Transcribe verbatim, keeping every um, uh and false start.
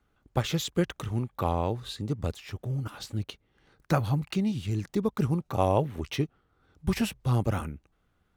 پشس پیٹھ کرہُن کاو سٕندِ بدشگوٗن آسنٕکہِ توہُم كِنہِ ییلہِ تہِ بہٕ کرہُن کاو وُچھہِ ، بہٕ چھُس بامبران ۔